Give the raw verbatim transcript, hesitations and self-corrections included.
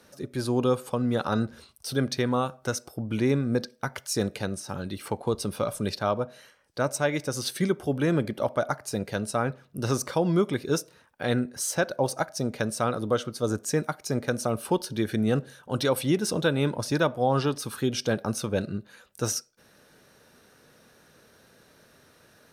Episode von mir an zu dem Thema das Problem mit Aktienkennzahlen, die ich vor kurzem veröffentlicht habe. Da zeige ich, dass es viele Probleme gibt, auch bei Aktienkennzahlen, und dass es kaum möglich ist, ein Set aus Aktienkennzahlen, also beispielsweise zehn Aktienkennzahlen vorzudefinieren und die auf jedes Unternehmen aus jeder Branche zufriedenstellend anzuwenden. Das